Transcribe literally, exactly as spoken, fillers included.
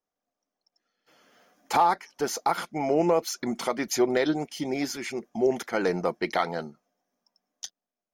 Tag des achten Monats im traditionellen chinesischen Mondkalender begangen.